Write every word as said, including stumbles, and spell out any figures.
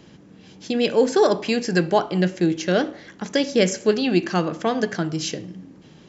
he may also appeal to the board in the future after he has fully recovered from the condition